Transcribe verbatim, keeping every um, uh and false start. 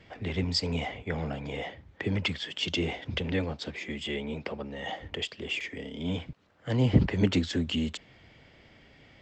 내림생에 용랑에 페미틱스 지대 됨된과 접수제 인 더번에 데스트레슈이 아니 페미틱스기